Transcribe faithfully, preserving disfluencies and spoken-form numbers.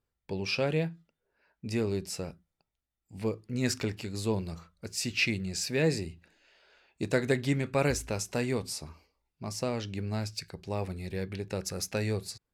полушария, делается в нескольких зонах отсечения связей, и тогда гемипарез-то остается. Массаж, гимнастика, плавание, реабилитация остается.